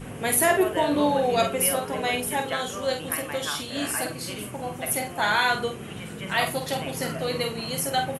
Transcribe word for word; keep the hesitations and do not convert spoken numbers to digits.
Mas sabe quando a pessoa também, sabe, na ajuda, consertou X, só que X ficou mal consertado, aí falou que já consertou e deu isso, dá pra